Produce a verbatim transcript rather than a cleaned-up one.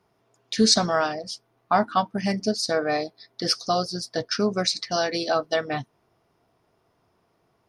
To summarize, our comprehensive survey discloses the true versatility of their myth.